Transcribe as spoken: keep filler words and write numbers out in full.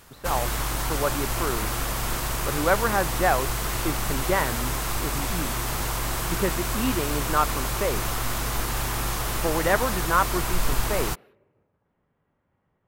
himself for what he approves. But whoever has doubt is condemned if he eats, because the eating is not from faith. For whatever does not proceed from faith